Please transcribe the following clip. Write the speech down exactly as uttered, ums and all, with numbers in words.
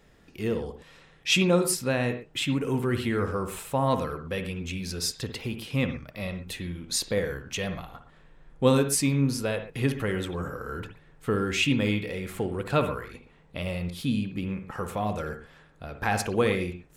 ill. She notes that she would overhear her father begging Jesus to take him and to spare Gemma. Well, it seems that his prayers were heard, for she made a full recovery, and he, being her father, uh, passed away